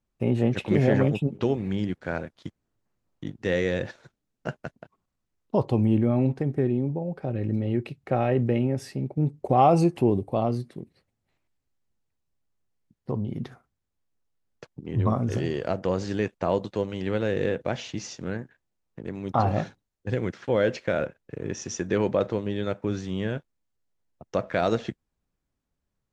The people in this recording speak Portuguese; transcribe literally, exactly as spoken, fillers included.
Tem Já gente que comi feijão com realmente. tomilho, cara. Que ideia. Pô, tomilho é um temperinho bom, cara. Ele meio que cai bem assim com quase tudo, quase tudo. Tomilho. Tomilho, Mas é. ele, a dose de letal do tomilho, ela é baixíssima, né? Ele é muito, Ah, é? ele é muito forte, cara. Eh, Se você derrubar tomilho na cozinha, a tua casa fica